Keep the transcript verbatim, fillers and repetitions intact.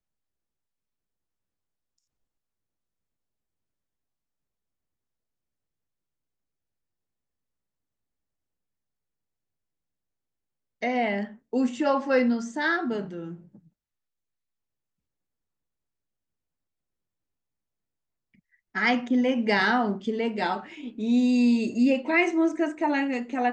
É, o show foi no sábado? Ai, que legal, que legal. E, e quais músicas que ela, que ela